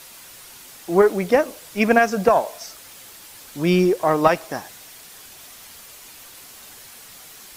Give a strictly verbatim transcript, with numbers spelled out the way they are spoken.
we're, we get, even as adults, we are like that.